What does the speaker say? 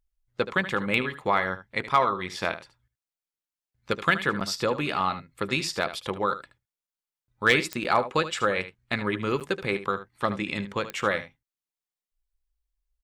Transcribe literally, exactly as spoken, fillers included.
The printer may require a power reset. The printer must still be on for these steps to work. Raise the output tray and remove the paper from the input tray.